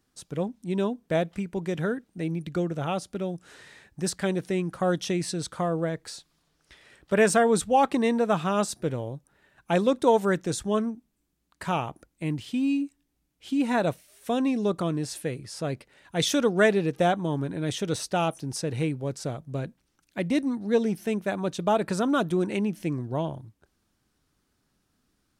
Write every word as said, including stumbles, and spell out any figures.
hospital. You know, bad people get hurt. They need to go to the hospital. This kind of thing, car chases, car wrecks. But as I was walking into the hospital, I looked over at this one cop, and he he had a funny look on his face. Like, I should have read it at that moment, and I should have stopped and said, hey, what's up? But I didn't really think that much about it because I'm not doing anything wrong.